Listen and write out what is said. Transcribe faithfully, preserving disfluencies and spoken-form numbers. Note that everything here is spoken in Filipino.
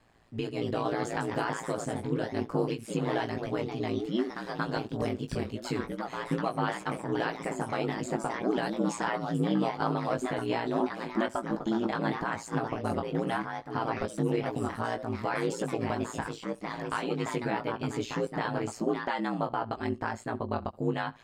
billion dollars ang gastos sa dulot ng COVID simula ng twenty nineteen hanggang twenty twenty-two. Lumabas ang ulat kasabay ng isa pang ulat kung saan hinimok ang mga Australiano na pagbutihin ang antas ng pagbabakuna habang patuloy na kumakalat ang virus sa buong bansa. Ayon ni Grattan Institute na ang resulta ng mababang antas ng pagbabakuna